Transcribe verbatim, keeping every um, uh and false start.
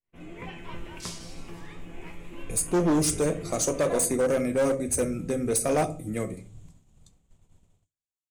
Ez dugu uste jasotako zigorrean erabakitzen den bezala inori.